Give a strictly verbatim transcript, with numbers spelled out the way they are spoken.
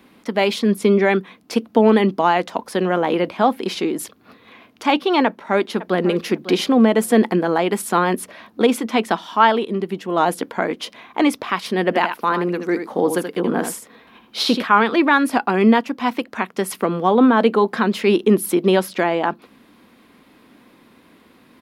activation syndrome, tick-borne and biotoxin-related health issues. Taking an approach of blending traditional medicine and the latest science, Lisa takes a highly individualised approach and is passionate about finding the root cause of illness. She currently runs her own naturopathic practice from Wallumattagal country in Sydney, Australia.